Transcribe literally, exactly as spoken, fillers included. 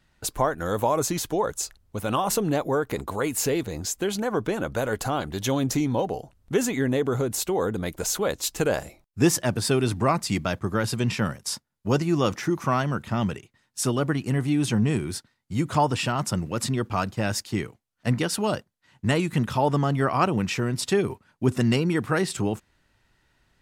As partner of Odyssey Sports. With an awesome network and great savings, there's never been a better time to join T-Mobile. Visit your neighborhood store to make the switch today. This episode is brought to you by Progressive Insurance. Whether you love true crime or comedy, celebrity interviews or news, you call the shots on what's in your podcast queue. And guess what? Now you can call them on your auto insurance too with the Name Your Price tool.